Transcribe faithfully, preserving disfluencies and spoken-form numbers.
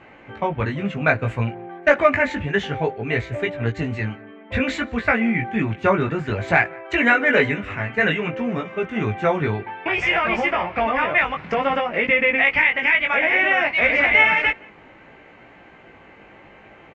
超火的英雄麦克风。在观看视频的时候，我们也是非常的震惊。平时不善于与队友交流的惹晒，竟然为了赢罕见的用中文和队友交流。你洗澡，你洗澡，搞搞没有吗？走走走，哎对对对，哎开，再开一点吧，哎对对对，哎对对对。